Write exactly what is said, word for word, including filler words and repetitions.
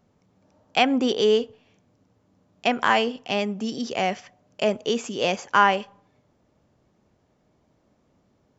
M D A M I and D E F and A C S I